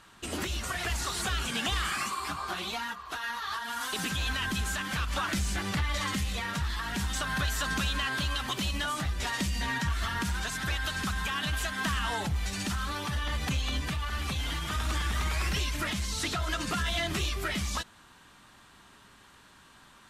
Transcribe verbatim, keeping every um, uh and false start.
Preso sa hininga, kapayapaan, ibigay natin sa kapwa, sa kalayaan, sabay-sabay nating abutin ng kaganahan, respeto at paggalang sa tao, ang ating kailangan. Be fresh, sigaw ng bayan, be fresh.